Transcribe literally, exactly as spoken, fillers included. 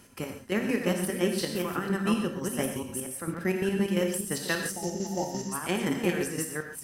Okay, they're your destination for unbeatable savings, from premium gifts to show and irresistible